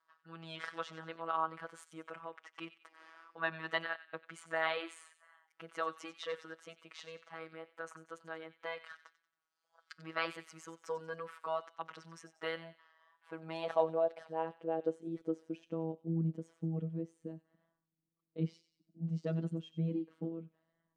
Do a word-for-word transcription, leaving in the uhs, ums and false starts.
wo ich wahrscheinlich nicht mal Ahnung habe, dass es die überhaupt gibt. Und wenn man dann etwas weiss, gibt es ja auch Zeitschriften oder Zeitung geschrieben, hey, man hat das und das neu entdeckt. Wir weiss jetzt, wieso die Sonne aufgeht, aber das muss dann für mich auch noch erklärt werden, dass ich das verstehe, ohne das Vorwissen. Ist, ich stelle mir das noch schwierig vor,